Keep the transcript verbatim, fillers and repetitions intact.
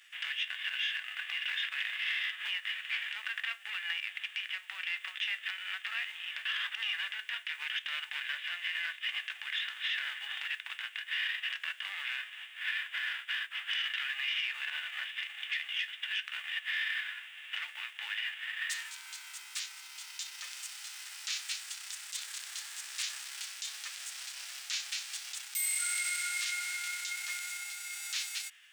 Точно, совершенно. Не слышала? Нет. Но когда больно и петь о боли, получается натуральнее? Не, ну это так я говорю, что от боли. На самом деле на сцене это больше все уходит куда-то. Это потом уже с утроенной силой. А на сцене ничего не чувствуешь, кроме другой боли.